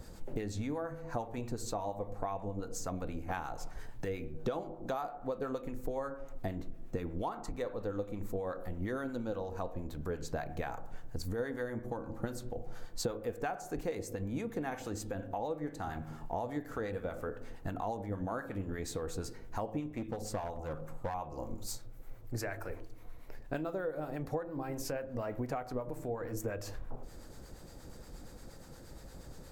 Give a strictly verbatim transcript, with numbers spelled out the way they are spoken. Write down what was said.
is you are helping to solve a problem that somebody has. They don't got what they're looking for, and they want to get what they're looking for, and you're in the middle helping to bridge that gap. That's a very, very important principle. So if that's the case, then you can actually spend all of your time, all of your creative effort, and all of your marketing resources helping people solve their problems. Exactly. Another uh, important mindset, like we talked about before, is that